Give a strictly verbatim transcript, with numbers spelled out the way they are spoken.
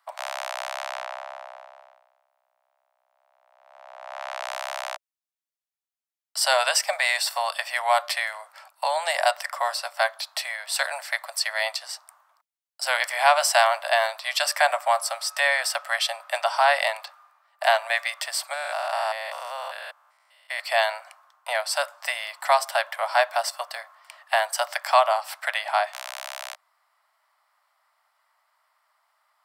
So this can be useful if you want to only add the chorus effect to certain frequency ranges. So if you have a sound and you just kind of want some stereo separation in the high end, and maybe to smooth, uh, you can, you know, set the cross type to a high pass filter and set the cutoff pretty high.